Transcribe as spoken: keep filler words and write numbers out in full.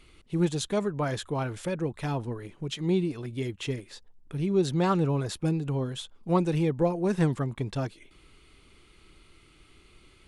He was discovered by a squad of federal cavalry, which immediately gave chase, but he was mounted on a splendid horse, one that he had brought with him from Kentucky.